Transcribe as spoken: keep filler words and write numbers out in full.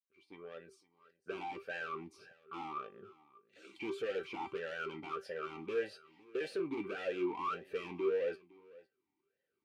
interesting ones that I found um, just sort of shopping around and bouncing around. There's there's some good value on FanDuel as